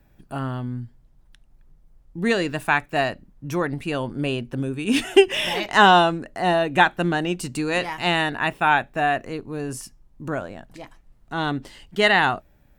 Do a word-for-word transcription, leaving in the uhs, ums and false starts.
um, really the fact that Jordan Peele made the movie, right. um, uh, got the money to do it. Yeah. And I thought that it was brilliant. Yeah. Um, Get Out.